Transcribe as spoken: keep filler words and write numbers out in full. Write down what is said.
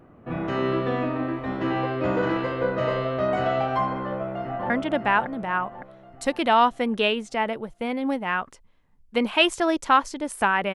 Turned it about and about, took it off and gazed at it within and without, then hastily tossed it aside